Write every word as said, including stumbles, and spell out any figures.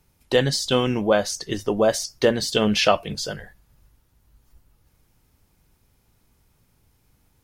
Denistone West is the West Denistone Shopping Centre.